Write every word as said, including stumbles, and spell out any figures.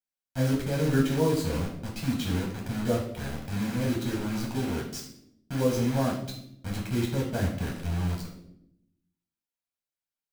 As a piano virtuoso, a teacher, a conductor, and an editor of musical works, he was a marked educational factor in music.